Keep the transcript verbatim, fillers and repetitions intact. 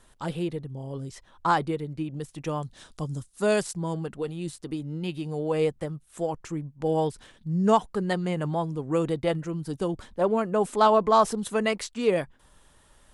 I hated him always. I did indeed, Mister John. From the first moment when he used to be nigging away at them fortry balls, knocking them in among the rhododendrons as though there weren't no flower blossoms for next year.